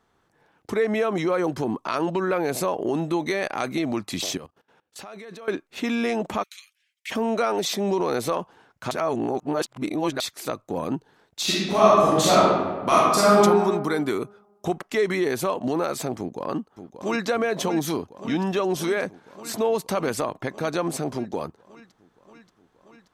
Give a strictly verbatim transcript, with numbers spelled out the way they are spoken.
프리미엄 유아용품 앙블랑에서 온도계 아기 물티슈, 사계절 힐링파크 평강식물원에서 가자옹어 식사권, 치과 곱창 막창 전문 브랜드 곱개비에서 문화상품권, 꿀잠의 정수 윤정수의 스노우스탑에서 백화점 상품권,